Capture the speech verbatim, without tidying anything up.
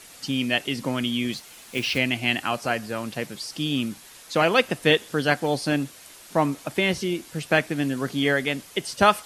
team that is going to use a Shanahan outside zone type of scheme. So I like the fit for Zach Wilson. From a fantasy perspective in the rookie year, again, it's tough